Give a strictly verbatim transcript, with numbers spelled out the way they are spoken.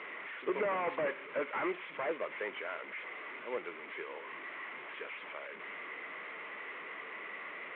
No, but uh, I'm surprised about Saint John's. That one doesn't feel justified.